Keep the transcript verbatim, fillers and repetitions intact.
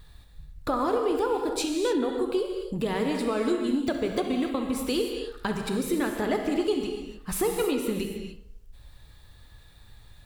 Car మీద ఒక చిన్న నొక్కుకి గ్యారేజ్ వాళ్ళు ఇంత పెద్ద బిల్లు పంపిస్తే అది చూసి నా తల తిరిగింది, అసహ్యమేసింది.